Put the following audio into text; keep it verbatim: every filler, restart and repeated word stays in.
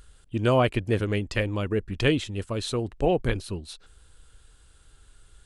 You know I could never maintain my reputation if I sold ball pencils.